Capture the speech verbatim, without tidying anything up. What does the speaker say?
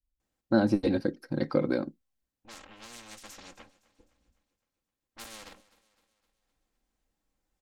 Ah, sí, en efecto, el acordeón.